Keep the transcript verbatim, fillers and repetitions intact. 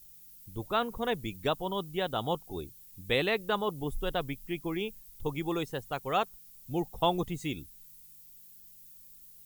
দোকানখনে বিজ্ঞাপনত দিয়া দামতকৈ বেলেগ দামত বস্তু এটা বিক্ৰী কৰি ঠগিবলৈ চেষ্টা কৰাত মোৰ খং উঠিছিল।